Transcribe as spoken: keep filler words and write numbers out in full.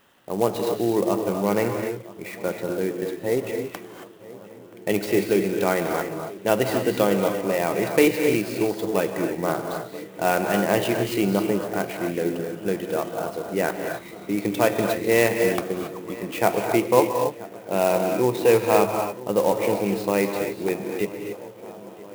And once it's all up and running, we should be able to load this page. And you can see it's loading Dynamap. Now this is the Dynamap layout. It's basically sort of like Google Maps. Um, and as you can see, nothing's actually loaded, loaded up as of yet. But you can type into here and you can, you can chat with people. Um, you also have other options on the site with